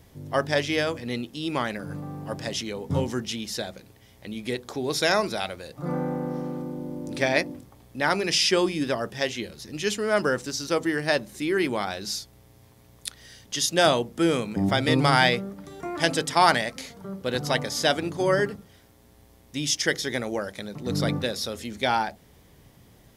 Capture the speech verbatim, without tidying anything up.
arpeggio and an E minor arpeggio over G seven, and you get cool sounds out of it. Okay? Now I'm going to show you the arpeggios. And just remember, if this is over your head theory-wise, just know, boom, if I'm in my pentatonic, but it's like a seven chord, these tricks are going to work, and it looks like this. So if you've got